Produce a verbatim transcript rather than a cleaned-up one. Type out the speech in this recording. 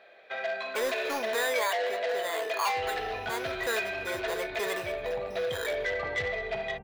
It is still very active today, offering many services and activities to seniors.